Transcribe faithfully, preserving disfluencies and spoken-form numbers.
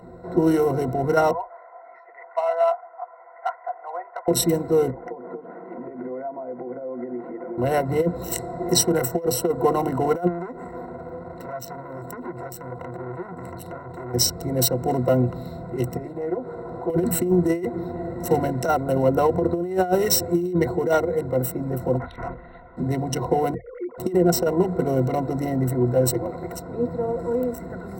estudios de posgrado y se les paga hasta el noventa por ciento del costo del programa de posgrado que eligieron. De manera que es un esfuerzo económico grande que hacen los estudios, que hacen los contribuyentes, que son quienes, quienes aportan este dinero, con el fin de fomentar la igualdad de oportunidades y mejorar el perfil de formación de muchos jóvenes que quieren hacerlo, pero de pronto tienen dificultades económicas. Ministro, hoy se está